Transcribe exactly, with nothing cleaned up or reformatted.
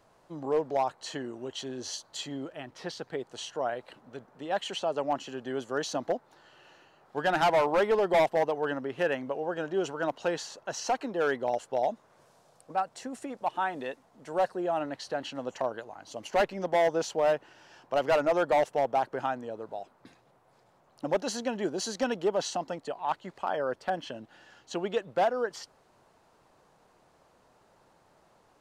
Roadblock two, which is to anticipate the strike. The, the exercise I want you to do is very simple. We're going to have our regular golf ball that we're going to be hitting, but what we're going to do is we're going to place a secondary golf ball about two feet behind it, directly on an extension of the target line. So I'm striking the ball this way, but I've got another golf ball back behind the other ball. And what this is going to do, this is going to give us something to occupy our attention so we get better at